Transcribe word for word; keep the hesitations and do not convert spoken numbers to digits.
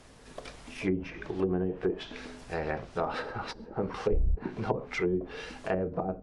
huge lumen outputs. Uh, that's simply not true, uh, but